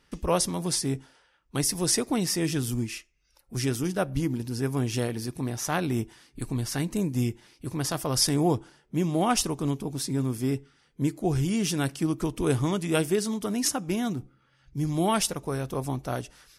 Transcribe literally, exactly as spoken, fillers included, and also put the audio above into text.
próximo a você. Mas se você conhecer Jesus, o Jesus da Bíblia, dos Evangelhos, e começar a ler, e começar a entender, e começar a falar, Senhor, me mostra o que eu não estou conseguindo ver, me corrige naquilo que eu estou errando, e às vezes eu não estou nem sabendo, me mostra qual é a tua vontade.